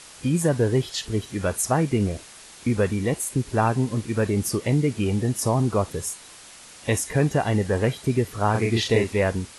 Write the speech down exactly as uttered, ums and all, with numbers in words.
Dieser Bericht spricht über zwei Dinge: über die letzten Plagen und über den zu Ende gehenden Zorn Gottes. Es könnte eine berechtigte Frage gestellt werden